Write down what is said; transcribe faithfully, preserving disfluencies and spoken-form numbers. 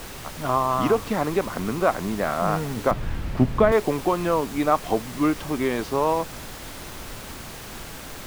아. 이렇게 하는 게 맞는 거 아니냐. 음. 그러니까 국가의 공권력이나 법을 통해서